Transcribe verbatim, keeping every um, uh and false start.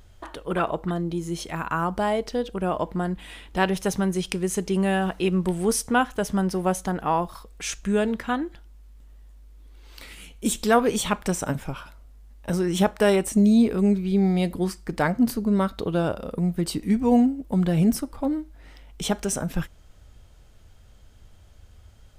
oder ob man die sich erarbeitet oder ob man dadurch, dass man sich gewisse Dinge eben bewusst macht, dass man sowas dann auch spüren kann? Ich glaube, ich habe das einfach. Also ich habe da jetzt nie irgendwie mir groß Gedanken zugemacht oder irgendwelche Übungen, um da hinzukommen. Ich habe das einfach.